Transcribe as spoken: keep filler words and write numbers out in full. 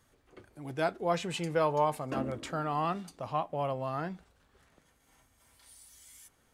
And with that washing machine valve off, I'm now going to turn on the hot water line.